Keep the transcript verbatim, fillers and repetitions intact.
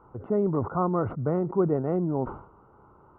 The Chamber of Commerce Banquet and Annual